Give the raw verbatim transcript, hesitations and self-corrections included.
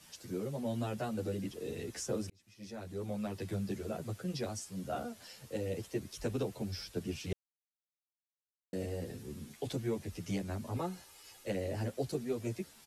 araştırıyorum ama onlardan da böyle bir e, kısa özgeçmiş rica ediyorum. Onlar da gönderiyorlar. Bakınca aslında e, kitabı, kitabı da okumuş da bir e, otobiyografi diyemem ama e, hani otobiyografik